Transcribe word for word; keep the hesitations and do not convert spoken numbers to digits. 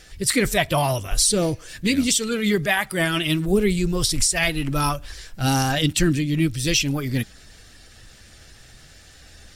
it's going to affect all of us. So maybe yeah. just a little of your background and what are you most excited about uh, in terms of your new position, what you're going to